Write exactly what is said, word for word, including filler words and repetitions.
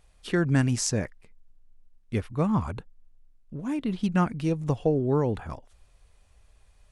cured many sick. If God, why did he not give the whole world health?